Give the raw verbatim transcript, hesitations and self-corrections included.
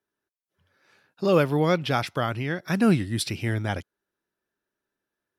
Hello, everyone. Josh Brown here. I know you're used to hearing that